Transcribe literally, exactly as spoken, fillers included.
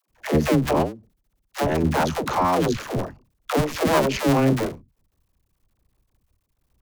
Very simple. And that's what college is for. Go figure out what you want to do.